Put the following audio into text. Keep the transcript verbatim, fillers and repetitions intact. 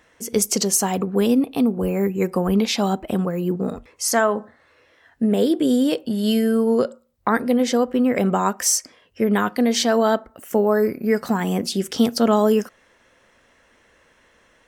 is to decide when and where you're going to show up and where you won't. So maybe you aren't going to show up in your inbox. You're not going to show up for your clients. You've canceled all your